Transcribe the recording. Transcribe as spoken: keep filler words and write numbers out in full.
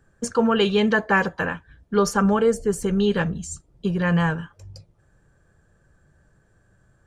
Es como leyenda tártara, los amores de Semíramis y Granada.